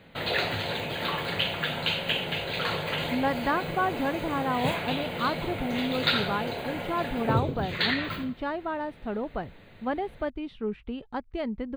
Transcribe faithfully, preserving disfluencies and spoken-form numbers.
લદ્દાખમાં જળધારાઓ અને આર્દ્રભૂમિઓ સિવાય ઊંચા ઢોળાવ પર અને સિંચાઈવાળા સ્થળો પર વનસ્પતિ સૃષ્ટિ અત્યંત